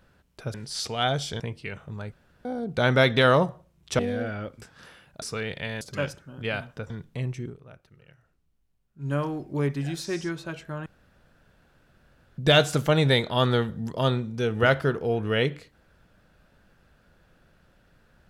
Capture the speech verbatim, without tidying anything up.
Test slash. And thank you. I'm like, uh, Dimebag Daryl. Yeah. And Testament. Yeah. That's Andrew Latimer. No, wait, did yes. you say Joe Satriani? That's the funny thing. On the on the record, Old Rake,